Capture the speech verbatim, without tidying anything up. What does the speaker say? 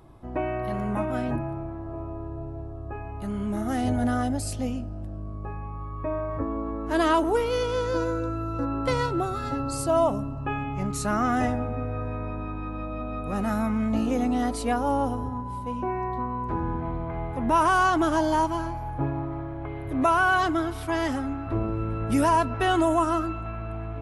In mine, in mine when I'm asleep, and I will bear my soul in time when I'm kneeling at your feet. Goodbye, my lover, goodbye, my friend. You have been the one